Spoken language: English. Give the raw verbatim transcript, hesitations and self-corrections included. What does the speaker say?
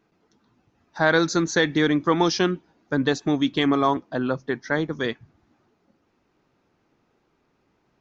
Harrelson said during promotion, "When this movie came along, I loved it right away".